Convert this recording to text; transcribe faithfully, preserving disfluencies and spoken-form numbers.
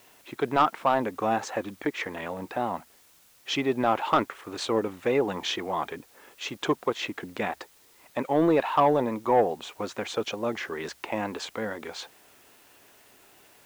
She could not find a glass-headed picture nail in town. She did not hunt for the sort of veiling she wanted. She took what she could get, and only at Howland and Gould's was there such a luxury as canned asparagus.